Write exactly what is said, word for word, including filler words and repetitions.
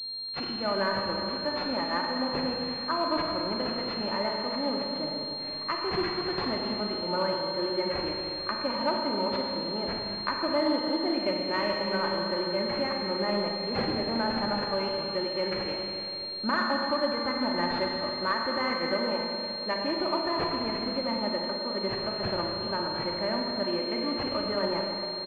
Či ide o nástroj užitočný a nápomocný, alebo skôr nebezpečný a ľahko zneužiteľný. Aké sú skutočné výhody umelej inteligencie? Aké hrozby môže priniesť? Ako veľmi inteligentná je umelá inteligencia, no najmä je si vedomá sama svojej inteligencie? Má odpovede takmer na všetko, má teda aj vedomie? Na tieto otázky dnes budeme hľadať odpovede s profesorom Ivanom Sekajom, ktorý je vedúci oddelenia